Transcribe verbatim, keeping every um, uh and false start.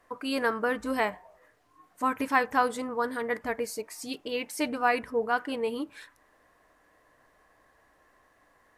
क्योंकि ये नंबर जो है forty five thousand one hundred thirty six ये एट से डिवाइड होगा कि नहीं,